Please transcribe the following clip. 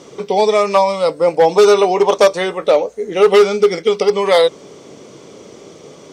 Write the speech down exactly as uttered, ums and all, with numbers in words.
ತೊಗೊಂಡ್ರೆ ನಾವು ಬಾಂಬೆದೆಲ್ಲ ಓಡಿ ಬರ್ತಾ ಅಂತ ಹೇಳಿಬಿಟ್ಟು ಇಡಬೇಡಿ ಇದಕ್ಕೆ ತೆಗೆದು ನೋಡಿ